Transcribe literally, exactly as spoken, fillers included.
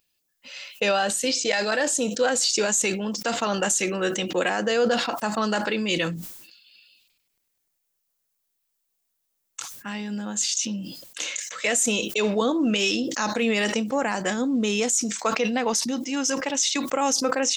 Eu assisti. Agora sim, tu assistiu a segunda, tu tá falando da segunda temporada ou da, tá falando da primeira? Ai, eu não assisti. Porque, assim, eu amei a primeira temporada. Amei, assim, ficou aquele negócio, meu Deus, eu quero assistir o próximo, eu quero assistir